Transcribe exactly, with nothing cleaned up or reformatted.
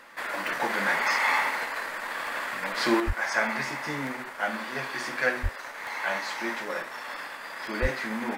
and to covenant. You know, so as I'm visiting you, I'm here physically and spiritually to let you know